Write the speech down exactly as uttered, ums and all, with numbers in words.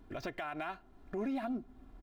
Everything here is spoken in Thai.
ราชการนะรู้หรือยัง